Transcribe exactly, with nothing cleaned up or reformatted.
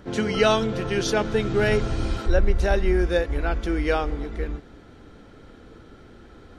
Too young to do something great? Let me tell you that you're not too young. You can